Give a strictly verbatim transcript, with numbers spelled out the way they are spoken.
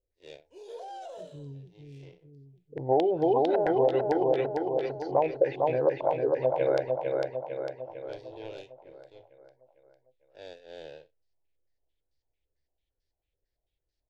Vou, vou, vou, agora eu vou, agora eu vou, agora eu vou dar um teste nela, pra nela, naquela, naquela, naquela, naquela, naquela, é, é.